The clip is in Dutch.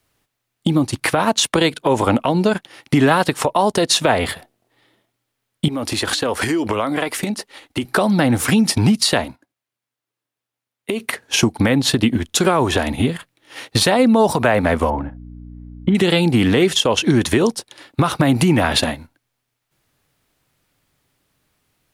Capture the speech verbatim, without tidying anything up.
Iemand die kwaad spreekt over een ander, die laat ik voor altijd zwijgen. Iemand die zichzelf heel belangrijk vindt, die kan mijn vriend niet zijn. Ik zoek mensen die u trouw zijn, Heer. Zij mogen bij mij wonen. Iedereen die leeft zoals u het wilt, mag mijn dienaar zijn.